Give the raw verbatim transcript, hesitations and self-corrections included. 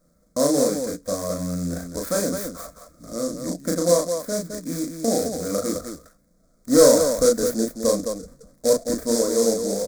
aloitetaan på svenska. Jocke, du var född i år, eller hur? Ja, föddes nittonhundraåttiotvå i Åbo